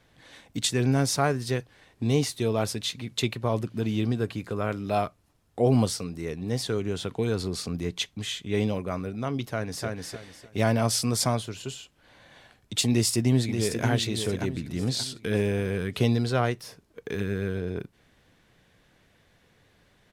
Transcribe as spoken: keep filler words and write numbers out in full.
İçlerinden sadece ne istiyorlarsa çekip, çekip aldıkları yirmi dakikalarla olmasın diye, ne söylüyorsak o yazılsın diye çıkmış yayın organlarından bir tanesi. tanesi. Yani aslında sansürsüz, içinde istediğimiz gibi istediğimiz her şeyi söyleyebildiğimiz, e, kendimize ait e,